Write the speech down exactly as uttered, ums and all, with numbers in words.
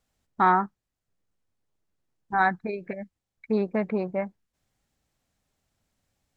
हाँ हाँ ठीक है, ठीक है, ठीक है।